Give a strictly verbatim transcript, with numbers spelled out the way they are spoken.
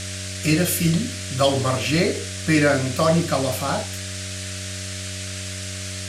Era fill del verger Pere Antoni Calafat